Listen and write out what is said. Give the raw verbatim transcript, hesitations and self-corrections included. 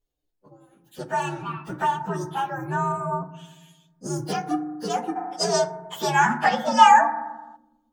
Si puede, se puede publicar o no. Y creo que, creo que eh, se va por ese lado.